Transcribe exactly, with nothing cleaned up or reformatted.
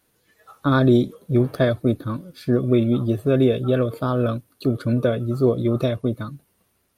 阿里犹太会堂是位于以色列耶路撒冷旧城的一座犹太会堂。